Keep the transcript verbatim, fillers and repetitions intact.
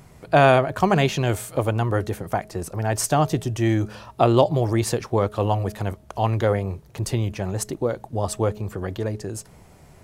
Uh, a combination of, of a number of different factors. I mean, I'd started to do a lot more research work along with kind of ongoing continued journalistic work whilst working for regulators.